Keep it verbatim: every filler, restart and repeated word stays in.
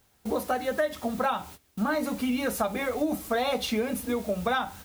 Gostaria até de comprar, mas eu queria saber o frete antes de eu comprar.